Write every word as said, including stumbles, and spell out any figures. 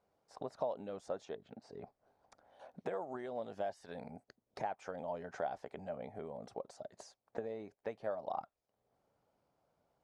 So let's call it no such agency. They're real and invested in capturing all your traffic and knowing who owns what sites. They, they care a lot.